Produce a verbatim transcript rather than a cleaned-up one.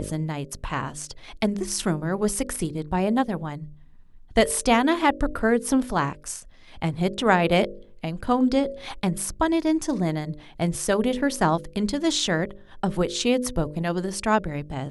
and nights passed, and this rumor was succeeded by another one, that Stana had procured some flax, and had dried it, and combed it, and spun it into linen, and sewed it herself into the shirt of which she had spoken over the strawberry beds.